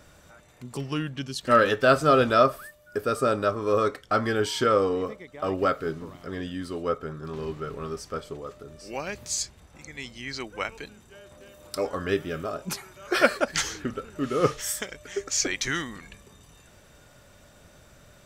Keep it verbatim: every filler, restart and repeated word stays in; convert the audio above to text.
glued to the screen. Alright, if that's not enough, if that's not enough of a hook, I'm gonna show a weapon. I'm gonna use a weapon in a little bit, one of the special weapons. What? You're gonna use a weapon? Oh, or maybe I'm not. who, who knows? Stay tuned.